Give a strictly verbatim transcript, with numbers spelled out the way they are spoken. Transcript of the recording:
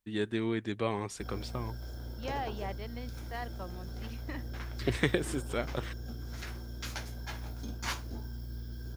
Il y a des hauts et des bas, hein, c'est comme ça, hein. Yeah, il y a des linges sales, comme on dit. C'est ça.